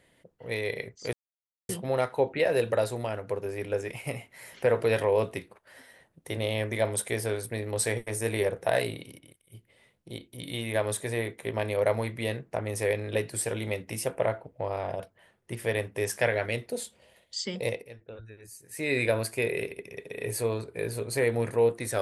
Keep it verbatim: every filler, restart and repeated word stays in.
eh, es es como una copia del brazo humano, por decirlo así, pero pues es robótico. Tiene, digamos que esos mismos ejes de libertad y, y, y- y digamos que se que maniobra muy bien. También se ve en la industria alimenticia para acomodar diferentes cargamentos. Sí. Eh, entonces, sí, digamos que eh, eso, eso se ve muy robotizado.